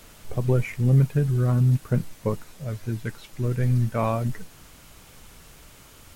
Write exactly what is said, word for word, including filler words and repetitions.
Published limited run print books of his exploding dog.